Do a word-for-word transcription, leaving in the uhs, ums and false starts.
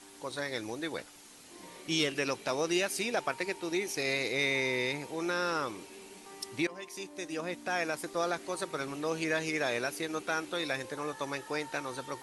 cosas en el mundo y bueno. Y el del octavo día, sí, la parte que tú dices, eh, es una... Dios existe, Dios está, Él hace todas las cosas, pero el mundo gira, gira, Él haciendo tanto y la gente no lo toma en cuenta, no se preocupa.